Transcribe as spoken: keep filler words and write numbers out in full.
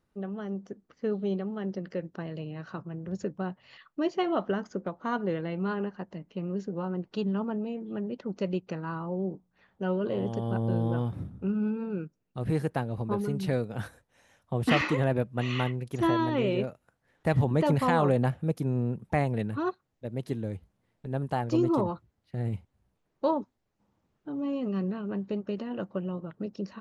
น้ำมันคือมีน้ำมันจนเกินไปอะไรเงี้ยค่ะมันรู้สึกว่าไม่ใช่แบบรักสุขภาพหรืออะไรมากนะคะแต่เพียงรู้สึกว่ามันกินแล้วมันไม่มันไม่ถูกจริตกับเราเราก็เลอ๋ยรู้สึกว่าเอออแบบอืมเอาพี่คือต่างกับผมแบบพอมัน สิ้นเชิงอะผมชอบกินอะไรแบบมันๆกิ นใชไขมันเยอะ่ๆแต่ผมไม่กินแต่พอแบบข้าวเลยนะไม่กินแป้งเลยนะฮะแบบไม่กินเลยน้ำตาลจริงเหรอก็ไม่กินใช่ โอ้ทำไมอย่างนั้นอ่ะมันเป็นไปได้เหรอคนเราแบบไม่กินข้าว